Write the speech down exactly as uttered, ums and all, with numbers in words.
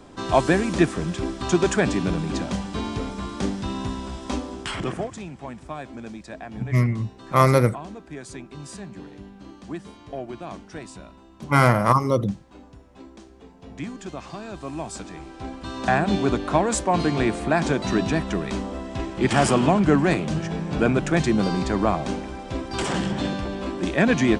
are very different to the twenty millimeter. The fourteen point five millimeter ammunition hmm, anladım. Armor-piercing incendiary, with or without tracer. Ha, anladım. Due to the higher velocity and with a correspondingly flatter trajectory, it has a longer range than the twenty millimeter round. The energy